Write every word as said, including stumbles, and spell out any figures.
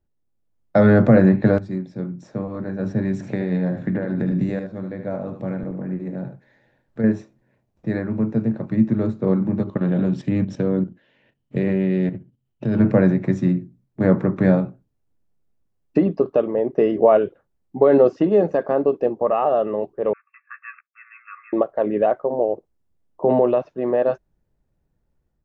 A mí me parece que Los Simpsons son esas series que al final del día son legado para la humanidad. Pues tienen un montón de capítulos, todo el mundo conoce a Los Simpsons. Eh, entonces me parece que sí, muy apropiado. Sí, totalmente igual. Bueno, siguen sacando temporada, ¿no? Pero misma calidad como, como las primeras.